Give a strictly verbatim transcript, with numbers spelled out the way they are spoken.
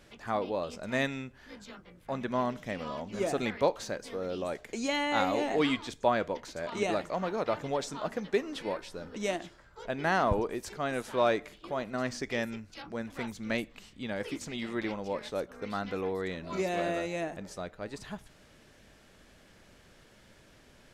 how it was. And then On Demand came along, and yeah. suddenly box sets were like yeah, out, yeah. or you just buy a box set and yeah. you're like, oh my god, I can watch them, I can binge watch them. Yeah. And now it's kind of like quite nice again when things make, you know, if it's something you really want to watch, like The Mandalorian or yeah, whatever, yeah. and it's like, I just have to.